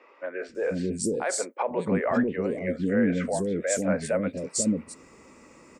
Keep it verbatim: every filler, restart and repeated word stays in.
and is this. And is this. I've been publicly I've been arguing against various forms of anti-Semitism.